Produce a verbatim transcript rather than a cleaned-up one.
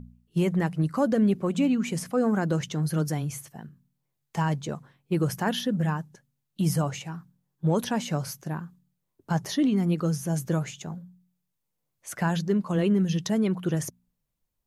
Jednak Nikodem nie podzielił się swoją radością z rodzeństwem. Tadzio, jego starszy brat i Zosia, młodsza siostra, patrzyli na niego z zazdrością. Z każdym kolejnym życzeniem, które